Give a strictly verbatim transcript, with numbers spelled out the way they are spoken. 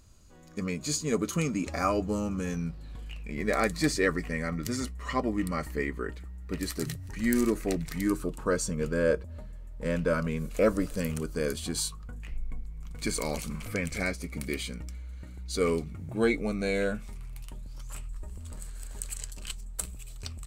I mean, just, you know, between the album and, you know, I just everything. I'm, this is probably my favorite. But just a beautiful, beautiful pressing of that. And I mean, everything with that is just, just awesome. Fantastic condition. So, great one there.